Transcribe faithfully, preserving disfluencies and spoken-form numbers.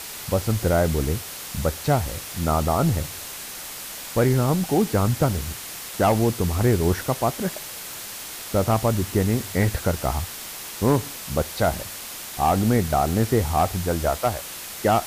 बसंत राय बोले, बच्चा है, नादान है, परिणाम को जानता नहीं, क्या वो तुम्हारे रोष का पात्र है? प्रतापादित्य ने ऐंठ कर कहा, ओह बच्चा है, आग में डालने से हाथ जल जाता है, क्या